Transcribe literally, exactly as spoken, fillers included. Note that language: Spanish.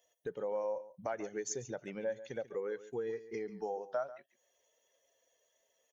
Lo he probado varias veces. La primera vez que la probé fue en Bogotá.